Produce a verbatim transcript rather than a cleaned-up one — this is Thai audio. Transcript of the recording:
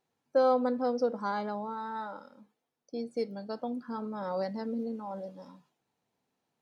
เธอมันเทอมสุดท้ายแล้วว่าทีสิทธ์มันก็ต้องทำอ่ะแวนแทบไม่ได้นอนเลยนะ